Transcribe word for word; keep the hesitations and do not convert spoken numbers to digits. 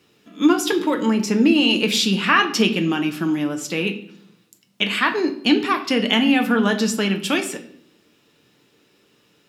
Most importantly to me, if she had taken money from real estate, it hadn't impacted any of her legislative choices.